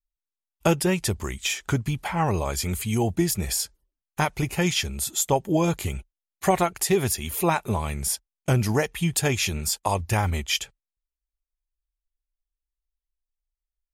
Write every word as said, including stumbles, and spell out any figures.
A data breach could be paralyzing for your business. Applications stop working, productivity flatlines, and reputations are damaged.